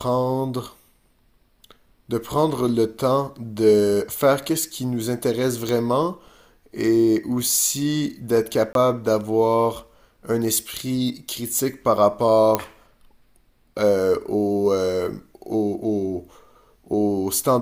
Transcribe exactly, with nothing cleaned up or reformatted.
prendre, de prendre le temps de faire qu'est-ce qui nous intéresse vraiment et aussi d'être capable d'avoir un esprit critique par rapport euh, au, euh, au, au, au standard